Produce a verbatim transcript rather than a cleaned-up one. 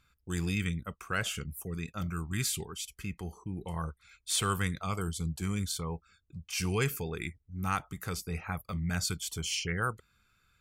relieving oppression for the under-resourced, people who are serving others and doing so joyfully, not because they have a message to share,